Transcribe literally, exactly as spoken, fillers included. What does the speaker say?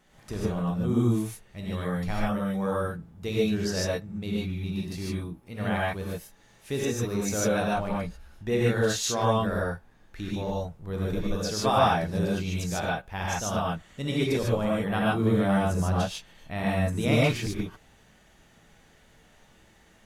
difficult on the move, and you're encountering more dangers that maybe you need to interact with physically. So at that point, bigger, stronger people were the people that survived. Those genes got passed on. Then you get to a point where you're not moving around as much, and the anxious people